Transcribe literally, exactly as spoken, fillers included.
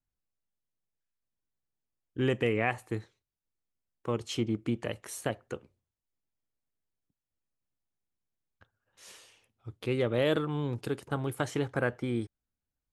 Le pegaste por chiripita, exacto. Ok, a ver, mm, creo que están muy fáciles para ti.